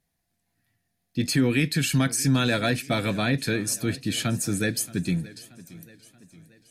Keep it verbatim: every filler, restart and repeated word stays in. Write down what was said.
Die theoretisch maximal erreichbare Weite ist durch die Schanze selbst bedingt.